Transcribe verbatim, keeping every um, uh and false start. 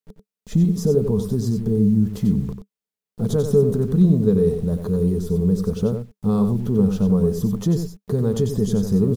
și să le posteze pe YouTube. Această întreprindere, dacă e să o numesc așa, a avut un așa mare succes că în aceste șase luni